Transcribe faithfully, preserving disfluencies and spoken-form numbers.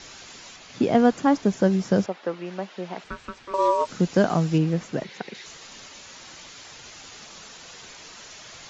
He advertised the services of the women he had successfully recruited on various websites.